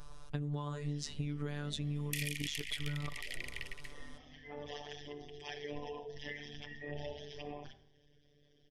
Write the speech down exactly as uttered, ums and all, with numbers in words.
And why is he rousing your ladyship's wrath?